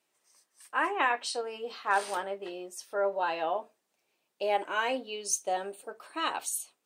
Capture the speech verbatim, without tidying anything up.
I actually had one of these for a while, and I used them for crafts.